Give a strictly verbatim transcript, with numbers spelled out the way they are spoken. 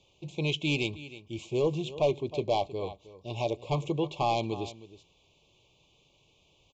he had finished eating, he filled his pipe with tobacco and had a comfortable time with his